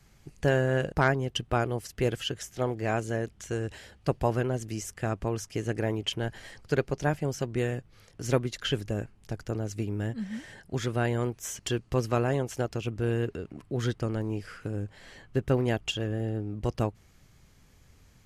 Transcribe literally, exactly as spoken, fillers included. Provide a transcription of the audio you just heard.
te panie czy panów z pierwszych stron gazet, topowe nazwiska polskie, zagraniczne, które potrafią sobie zrobić krzywdę, tak to nazwijmy, mhm. używając, czy pozwalając na to, żeby użyto na nich wypełniaczy, botoksu,